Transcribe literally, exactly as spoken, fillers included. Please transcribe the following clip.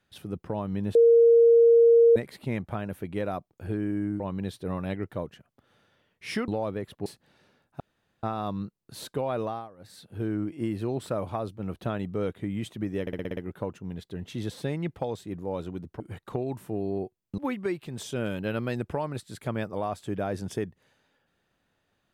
for the Prime Minister, ex-campaigner for GetUp, who Prime Minister on Agriculture. Should live exports. Um, Sky Laris, who is also husband of Tony Burke, who used to be the Agricultural Minister, and she's a senior policy advisor with the called for, would we be concerned? And I mean, the Prime Minister's come out in the last two days and said,